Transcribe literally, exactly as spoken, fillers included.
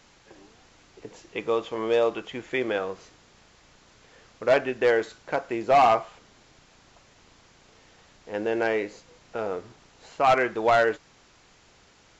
it's, it goes from a male to two females. What I did there is cut these off, and then I uh, soldered the wires